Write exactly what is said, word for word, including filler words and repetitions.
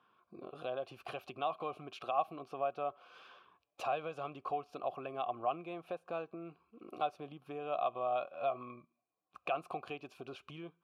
relativ kräftig nachgeholfen mit Strafen und so weiter. Teilweise haben die Colts dann auch länger am Run-Game festgehalten, als mir lieb wäre, aber ähm, ganz konkret jetzt für das Spiel